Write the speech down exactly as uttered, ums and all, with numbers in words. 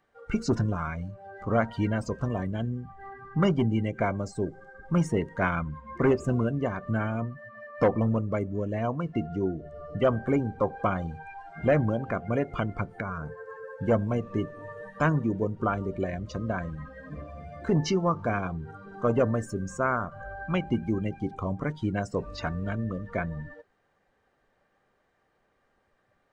ภิกษุทั้งหลายพระขีณาสพทั้งหลายนั้นไม่ยินดีในกามสุขไม่เสพกามเปรียบเสมือนหยาดน้ำตกลงบนใบบัวแล้วไม่ติดอยู่ย่อมกลิ้งตกไปและเหมือนกับเมล็ดพันธุ์ผักกาดย่อมไม่ติดตั้งอยู่บนปลายเหล็กแหลมชั้นใดขึ้นชื่อว่ากามก็ย่อมไม่ซึมซาบไม่ติดอยู่ในจิตของพระขีณาสพฉันนั้นเหมือนกัน